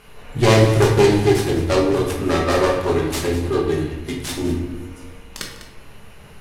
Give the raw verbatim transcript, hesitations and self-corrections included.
Ya el tropel de centauros nadaba por el centro del Tixul.